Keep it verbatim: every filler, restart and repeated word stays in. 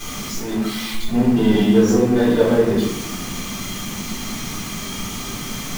yazılım ve yapay